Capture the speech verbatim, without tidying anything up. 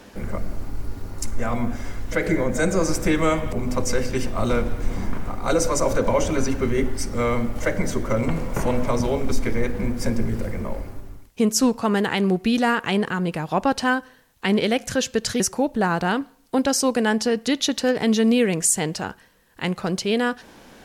Wir haben Tracking- und Sensorsysteme, um tatsächlich alle, alles, was auf der Baustelle sich bewegt, äh, tracken zu können, von Personen bis Geräten zentimetergenau. Hinzu kommen ein mobiler, einarmiger Roboter, ein elektrisch betriebener Teleskoplader und das sogenannte Digital Engineering Center, ein Container,